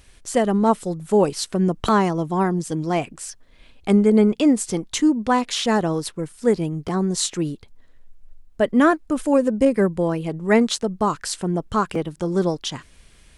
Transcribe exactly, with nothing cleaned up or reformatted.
said a muffled voice from the pile of arms and legs, and in an instant two black shadows were flitting down the street. But not before the bigger boy had wrenched the box from the pocket of the little chap.